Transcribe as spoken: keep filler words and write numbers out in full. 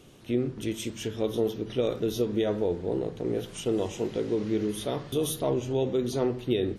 Dzieci przychodzą zwykle bezobjawowo, natomiast przenoszą tego wirusa. Został żłobek zamknięty.